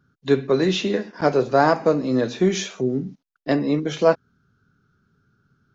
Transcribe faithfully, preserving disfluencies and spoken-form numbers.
De polysje hat it wapen yn it hús fûn en yn beslach.